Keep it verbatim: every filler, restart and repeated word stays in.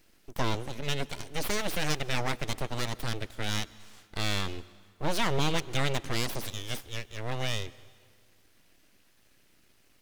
So, I mean, this obviously had to be a record that took a lot of time to create. Um, was there a moment during the process that you just, you, you really